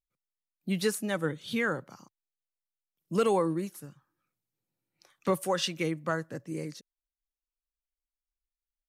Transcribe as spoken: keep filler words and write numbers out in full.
you just never hear about. Little Aretha, before she gave birth at the age